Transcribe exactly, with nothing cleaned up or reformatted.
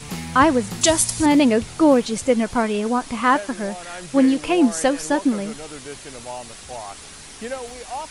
I was just planning a gorgeous dinner party I want to have for her when you came so suddenly.